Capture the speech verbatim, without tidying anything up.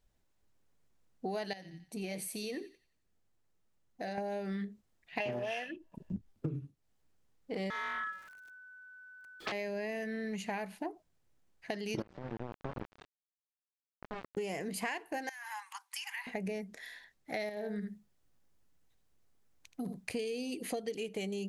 ولد ياسين. أم... ماشي. حيوان. أه، حيوان مش عارفة. خلينا. يعني مش عارفة أنا بطير حاجات. أم... أوكي، فاضل إيه تاني؟